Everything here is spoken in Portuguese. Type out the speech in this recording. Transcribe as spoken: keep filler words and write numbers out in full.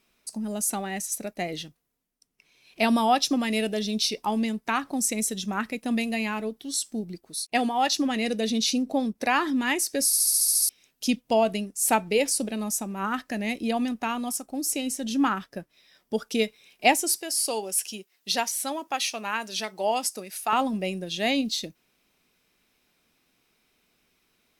com relação a essa estratégia. É uma ótima maneira da gente aumentar consciência de marca e também ganhar outros públicos. É uma ótima maneira da gente encontrar mais pessoas que podem saber sobre a nossa marca, né, e aumentar a nossa consciência de marca. Porque essas pessoas que já são apaixonadas, já gostam e falam bem da gente,